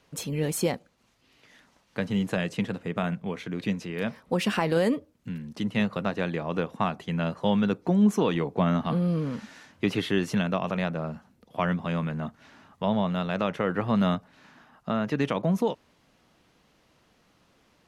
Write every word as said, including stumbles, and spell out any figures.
情热线。感谢您在清晨的陪伴，我是刘俊杰，我是海伦。嗯，今天和大家聊的话题呢，和我们的工作有关哈。嗯，尤其是新来到澳大利亚的华人朋友们呢，往往呢来到这儿之后呢，呃，就得找工作。